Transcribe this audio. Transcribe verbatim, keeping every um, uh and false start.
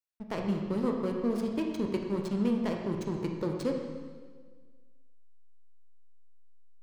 tại Bỉ phối hợp với khu di tích Chủ tịch Hồ Chí Minh tại Phủ Chủ tịch tổ chức.